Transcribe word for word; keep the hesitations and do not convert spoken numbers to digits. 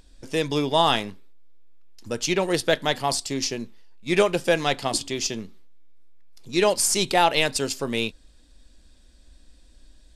a thin blue line, but you don't respect my Constitution. You don't defend my Constitution. You don't seek out answers for me.